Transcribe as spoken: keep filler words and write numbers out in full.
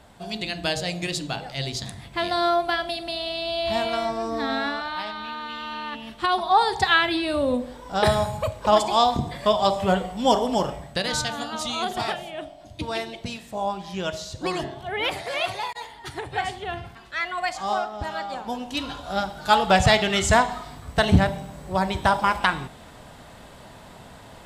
Mimi dengan bahasa Inggris Mbak Elisa. Hello Mbak Mimi. Hello. Hi. I'm Mimi. How old are you? Uh, how old? How old? Umur, umur. Dari seventy-five. twenty-four years. Lulu. Really? Anu wes old banget ya. Mungkin uh, kalau bahasa Indonesia terlihat wanita matang.